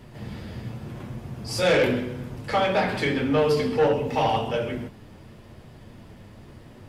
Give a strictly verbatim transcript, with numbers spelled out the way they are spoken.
So, coming back to the most important part that we